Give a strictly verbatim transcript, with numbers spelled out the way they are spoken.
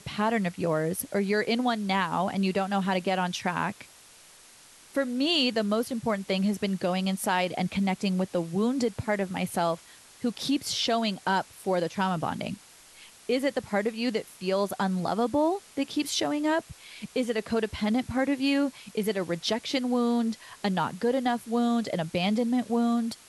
pattern of yours, or you're in one now and you don't know how to get on track. For me, the most important thing has been going inside and connecting with the wounded part of myself who keeps showing up for the trauma bonding. Is it the part of you that feels unlovable that keeps showing up? Is it a codependent part of you? Is it a rejection wound, a not good enough wound, an abandonment wound?